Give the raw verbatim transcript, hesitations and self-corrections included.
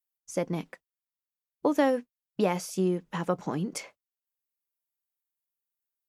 said Nick. Although, yes, you have a point.